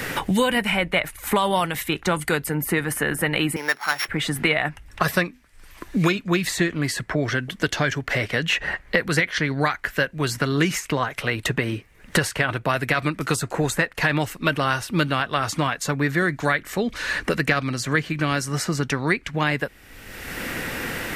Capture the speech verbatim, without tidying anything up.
would have had that flow-on effect of goods and services and easing the price pressures there? I think We, we've certainly supported the total package. It was actually R U C that was the least likely to be discounted by the government because, of course, that came off at mid last, midnight last night. So we're very grateful that the government has recognised this as a direct way that